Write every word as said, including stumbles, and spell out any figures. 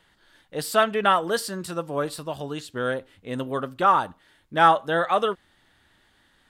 is some do not listen to the voice of the Holy Spirit in the Word of God. Now, there are other